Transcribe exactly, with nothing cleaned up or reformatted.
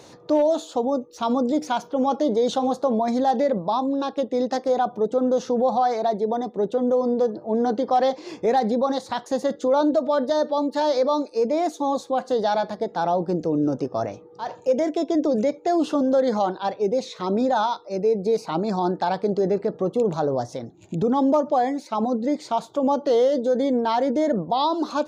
তো সামুদ্রিক শাস্ত্র মতে যেই সমস্ত মহিলাদের বাম নাকে তিল থাকে এরা প্রচণ্ড শুভ হয়, এরা জীবনে প্রচণ্ড উন্নতি করে, এরা জীবনে সাকসেসের চূড়ান্ত পর্যায়ে পৌঁছায় এবং এদের সংস্পর্শে যারা থাকে তারাও কিন্তু উন্নতি করে। আর এদেরকে কিন্তু দেখতেও সুন্দরী হন, আর এদের স্বামীরা এদের যে স্বামী হন তারা কিন্তু এদেরকে প্রচুর ভালোবাসেন। দু নম্বর পয়েন্ট, সামুদ্রিক শাস্ত্র মতে যদি নারীদের বাম হাত